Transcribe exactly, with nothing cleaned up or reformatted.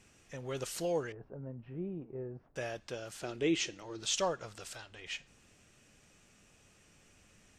and where the floor is, and then G is that uh, foundation, or the start of the foundation.